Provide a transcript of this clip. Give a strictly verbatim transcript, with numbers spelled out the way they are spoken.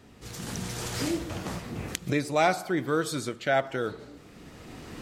These last three verses of chapter